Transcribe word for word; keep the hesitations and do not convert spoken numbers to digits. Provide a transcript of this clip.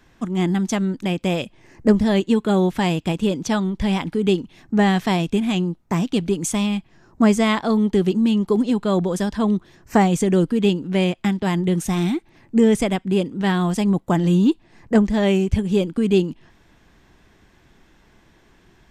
một nghìn năm trăm đài tệ, đồng thời yêu cầu phải cải thiện trong thời hạn quy định và phải tiến hành tái kiểm định xe. Ngoài ra, ông Từ Vĩnh Minh cũng yêu cầu Bộ Giao thông phải sửa đổi quy định về an toàn đường xá, đưa xe đạp điện vào danh mục quản lý, đồng thời thực hiện quy định